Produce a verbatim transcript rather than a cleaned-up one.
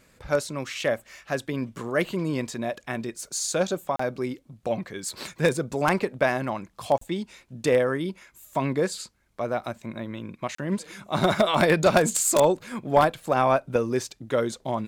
personal chef has been breaking the internet, and it's certifiably bonkers. There's a blanket ban on coffee, dairy, fungus. By that, I think they mean mushrooms, uh, iodized salt, white flour, the list goes on.